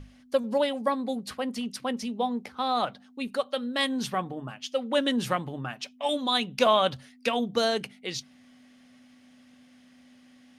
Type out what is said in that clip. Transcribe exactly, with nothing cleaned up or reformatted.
The Royal Rumble twenty twenty-one card. We've got the men's Rumble match, the women's Rumble match. Oh my God, Goldberg is